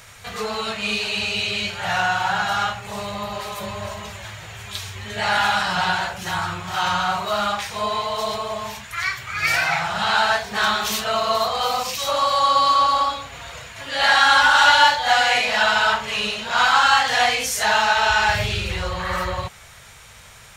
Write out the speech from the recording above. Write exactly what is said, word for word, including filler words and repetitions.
Gunita ko, lahat ng hawak ko, lahat ng loob ko, lahat ay aking alay sa